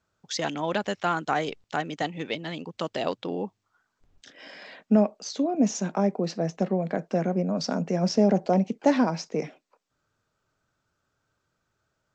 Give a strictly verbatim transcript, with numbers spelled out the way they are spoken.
noudatetaan tai, tai miten hyvin ne niin kuin toteutuu? No Suomessa aikuisväestön ruoankäyttöä ja ravinnonsaantia on seurattu ainakin tähän asti